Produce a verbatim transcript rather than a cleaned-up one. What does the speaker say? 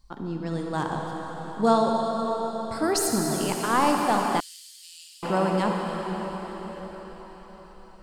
you really love? Well, personally, I felt that growing up